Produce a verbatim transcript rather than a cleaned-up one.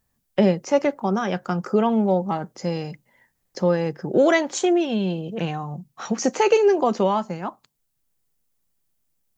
예, 책 읽거나 약간 그런 거가 제, 저의 그 오랜 취미예요. 혹시 책 읽는 거 좋아하세요?